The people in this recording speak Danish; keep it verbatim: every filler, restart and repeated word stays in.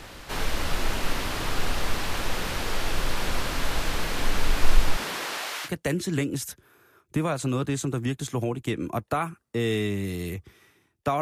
Skal danse længst. Det var altså noget af det, som der virkelig slog hårdt igennem. Og der, øh, der var